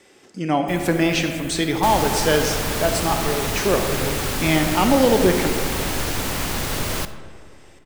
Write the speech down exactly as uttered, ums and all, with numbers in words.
you know, information from City Hall that says that's not really true. And I'm a little bit confused.